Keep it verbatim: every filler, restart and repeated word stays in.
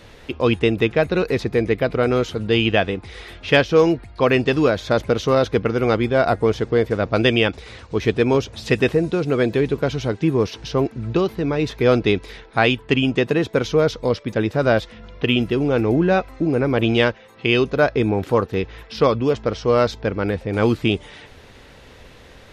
oitenta e catro e setenta e catro anos de idade. Xa son corenta e dúas as persoas que perderon a vida a consecuencia da pandemia. Hoxe temos setecentos noventa e oito casos activos, son doce máis que onte. Hai trinta e tres persoas hospitalizadas, trinta e unha no Ula, unha na Mariña e outra en Monforte. Só dúas persoas permanecen na U C I.